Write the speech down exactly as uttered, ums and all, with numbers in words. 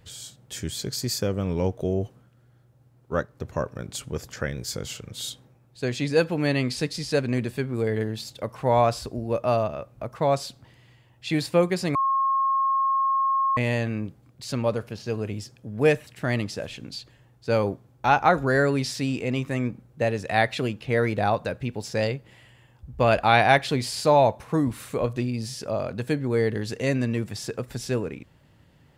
to sixty-seven local rec departments with training sessions. So she's implementing sixty-seven new defibrillators across uh across. She was focusing on and some other facilities with training sessions. So I, I rarely see anything that is actually carried out that people say, but I actually saw proof of these uh, defibrillators in the new faci- facility.